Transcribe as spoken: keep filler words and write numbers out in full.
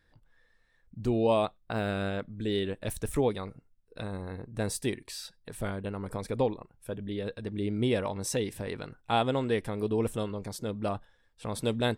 då eh, blir efterfrågan eh, den styrks för den amerikanska dollarn, för det blir, det blir mer av en safe haven. Även om det kan gå dåligt för dem, de kan snubbla, så de snubblar